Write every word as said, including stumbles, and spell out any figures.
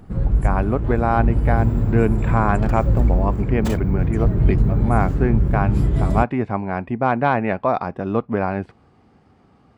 การลดเวลาในการเดินทางนะครับต้องบอกว่ากรุงเทพเนี่ยเป็นเมืองที่รถติดมากๆซึ่งการสามารถที่จะทำงานที่บ้านได้เนี่ยก็อาจจะลดเวลาใน